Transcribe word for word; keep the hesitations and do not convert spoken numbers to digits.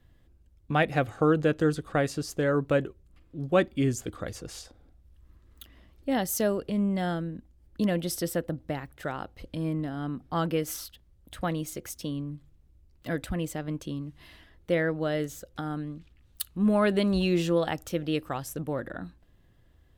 might have heard that there's a crisis there, but what is the crisis? Yeah, so in, um, you know, just to set the backdrop, in um, August twenty sixteen or twenty seventeen, there was um, more than usual activity across the border.